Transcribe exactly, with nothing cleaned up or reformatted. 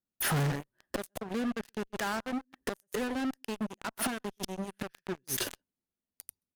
Fall. Das Problem besteht darin, dass Irland gegen die Abfallrichtlinie verstößt.